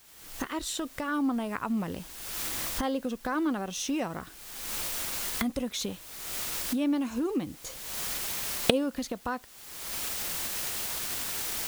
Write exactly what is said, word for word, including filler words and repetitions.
Það er svo gaman að eiga afmæli. Það er líka svo gaman að vera sjö ára. En Draugsí, ég meina hugmynd. Eigum við kannski að baka...